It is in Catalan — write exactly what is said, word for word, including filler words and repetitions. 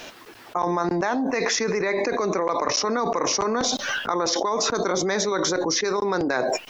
El mandant té acció directa contra la persona o persones a les quals s'ha transmès l'execució del mandat.